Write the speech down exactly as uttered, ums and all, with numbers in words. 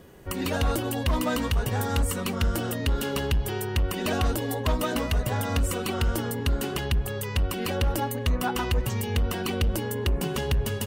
Bila kumubamba no badansa mama. Bila kumubamba no badansa mama. Bila baba kutima akutina.